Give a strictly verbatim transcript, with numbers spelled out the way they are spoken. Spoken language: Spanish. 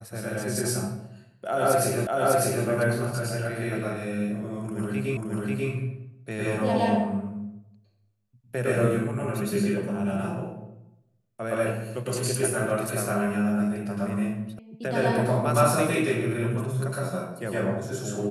Es esa. A ver si a ver si es verdad que es más casera que la de Burger King, Burger King, pero, Claro. pero yo no, no sé si lo ponen al agua. A ver, lo que sí que está claro es que está bañada en aceite también, ¿eh? Y Tener un poco talado. más aceite que lo que hemos puesto en casa, que vamos, eso